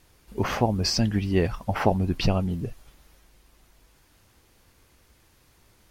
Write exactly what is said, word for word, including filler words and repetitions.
Aux formes singulières en forme de pyramide.